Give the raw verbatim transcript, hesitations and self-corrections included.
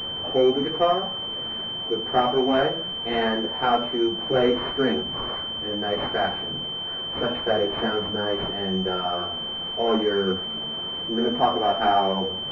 hold the guitar the proper way and how to play strings in a nice fashion, such that it sounds nice. And uh, all your, we're going to talk about how